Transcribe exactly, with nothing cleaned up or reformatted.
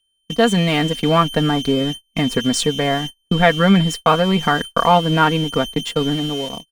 "A dozen Nans if you want them, my dear," answered Mister Bear, who had room in his fatherly heart for all the naughty, neglected children in the world.